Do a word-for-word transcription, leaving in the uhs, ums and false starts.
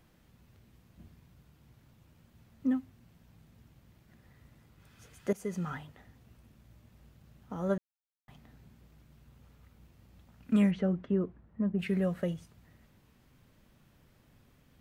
No. This is mine. All of it is mine. You're so cute. Look at your little face.